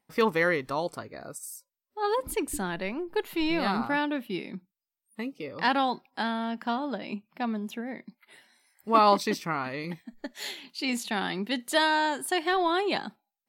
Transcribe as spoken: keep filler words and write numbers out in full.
I feel very adult, I guess. Oh, that's exciting. Good for you. Yeah. I'm proud of you. Thank you. Adult uh, Carly coming through. Well, she's trying. She's trying. But, uh, so how are you?